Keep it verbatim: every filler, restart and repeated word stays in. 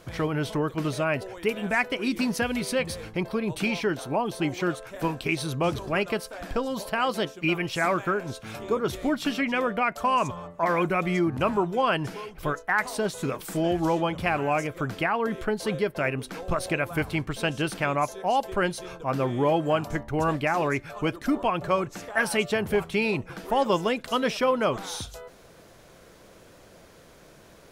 Retro and historical designs dating back to eighteen seventy-six, including t-shirts, long-sleeve shirts, phone cases, mugs, blankets, pillows, towels, and even shower curtains. Go to sports history network dot com, R O W number one, for access to the full Row one catalog and for gallery prints and gift items, plus get a fifteen percent discount off all prints on the Row one Pictorum Gallery with coupon code S H N fifteen. Follow the link on the show notes.